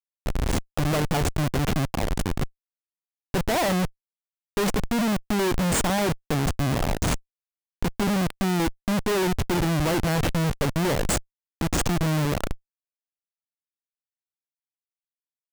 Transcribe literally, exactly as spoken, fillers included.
and then has some drinking quality. But then, there's the feeding tube inside things and wells. The feeding tube equally feeding white marshmallows of yields, exceedingly low.